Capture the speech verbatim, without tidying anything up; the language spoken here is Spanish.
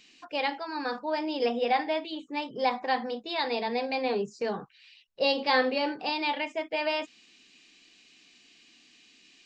que eran como más juveniles y eran de Disney, las transmitían, eran en Venevisión. En cambio, en, en R C T V